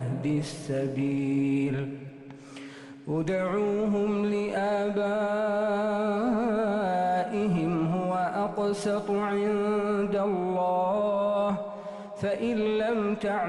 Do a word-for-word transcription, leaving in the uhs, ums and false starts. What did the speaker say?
يهدي السبيل ادعوهم لآبائهم هو أقسط عند الله فإن لم تعلموا